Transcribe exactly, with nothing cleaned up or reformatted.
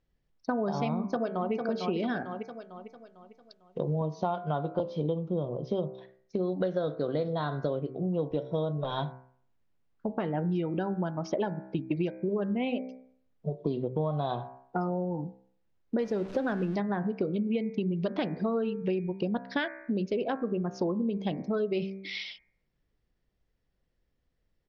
Xong rồi xem, xong Đó, rồi nói về cơ chế hả? đúng rồi, sao nói về cơ chế lương thưởng nữa chứ. Chứ bây giờ kiểu lên làm rồi thì cũng nhiều việc hơn mà. Không phải là nhiều đâu mà nó sẽ là một tỷ cái việc luôn đấy. Một tỷ việc luôn à? Ồ, bây giờ tức là mình đang làm như kiểu nhân viên thì mình vẫn thảnh thơi về một cái mặt khác, mình sẽ bị áp lực về mặt số nhưng mình thảnh thơi về